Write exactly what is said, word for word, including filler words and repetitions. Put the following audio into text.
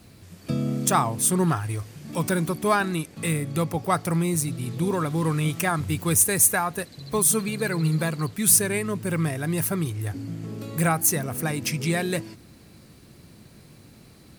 Ciao, sono Mario, ho trentotto anni e dopo quattro mesi di duro lavoro nei campi quest'estate posso vivere un inverno più sereno per me e la mia famiglia. Grazie alla Fly C G I L